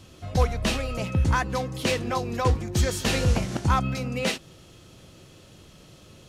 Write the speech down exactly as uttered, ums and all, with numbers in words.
Or you're greening, I don't care, no, no, you just fiending. I've been there.